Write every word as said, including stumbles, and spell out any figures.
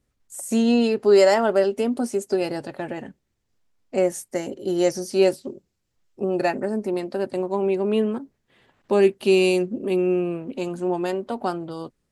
Si pudiera devolver el tiempo, sí estudiaría otra carrera. Este, y eso sí es un gran resentimiento que tengo conmigo misma, porque en, en su momento, cuando